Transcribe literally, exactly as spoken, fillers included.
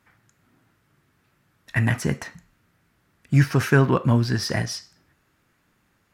And that's it. You fulfilled what Moses says.